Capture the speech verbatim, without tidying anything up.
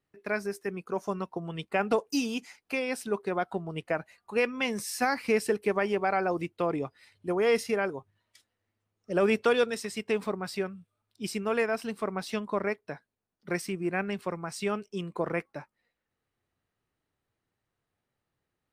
detrás de este micrófono comunicando y qué es lo que va a comunicar, qué mensaje es el que va a llevar al auditorio. Le voy a decir algo, el auditorio necesita información y si no le das la información correcta, recibirán la información incorrecta.